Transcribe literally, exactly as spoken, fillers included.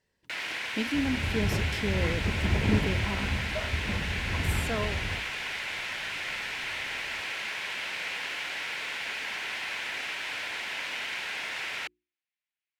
making them feel secure in who they are. So